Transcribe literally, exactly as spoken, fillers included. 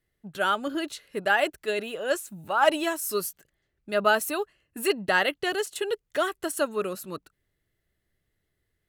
ڈراماہٕچ ہدایت کٲری ٲس واریاہ سُست۔ مےٚ باسیوٚو ز ڈایریکٹرس چھُنہٕ کانٛہہ تصوُر اوسمُت۔